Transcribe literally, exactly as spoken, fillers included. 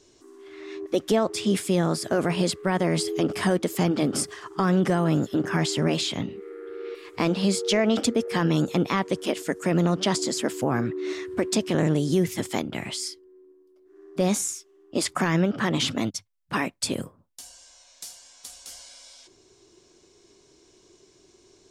The guilt he feels over his brothers and co-defendants' ongoing incarceration, and his journey to becoming an advocate for criminal justice reform, particularly youth offenders. This is Crime and Punishment, Part two.